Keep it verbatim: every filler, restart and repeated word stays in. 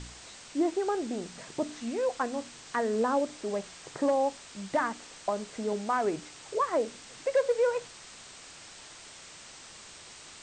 You're a human being, but you are not allowed to explore that until your marriage. Why? Because if you